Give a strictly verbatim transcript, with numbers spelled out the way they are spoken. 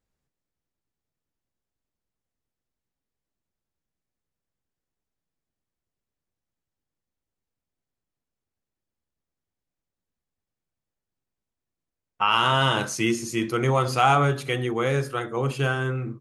Ah, sí, sí, sí. veintiuno Savage, Kanye West, Frank Ocean.